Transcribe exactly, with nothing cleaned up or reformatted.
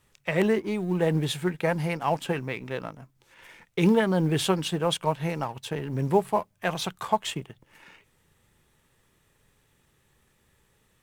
Alle E U-lande vil selvfølgelig gerne have en aftale med englænderne. Englænderne vil sådan set også godt have en aftale, men hvorfor er der så koks i det?